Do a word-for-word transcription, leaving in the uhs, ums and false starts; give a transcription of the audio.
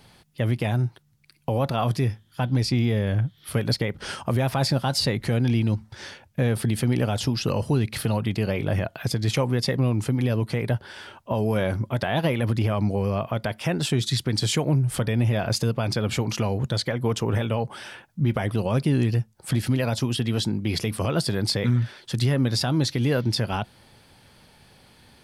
jeg vil gerne overdrage det retmæssige øh, forældreskab. Og vi har faktisk en retssag kørende lige nu, øh, fordi Familieretshuset overhovedet ikke finder ud af de regler her. Altså det er sjovt, vi har talt med nogle familieadvokater, og, øh, og der er regler på de her områder, og der kan søges dispensation for denne her stedbarnsadoptionslov. Der skal gå to og et halvt år. Vi er bare ikke blevet rådgivet i det, fordi Familieretshuset, de var sådan, vi kan slet ikke forholde os til den sag. Mm. Så de har med det samme eskaleret den til ret.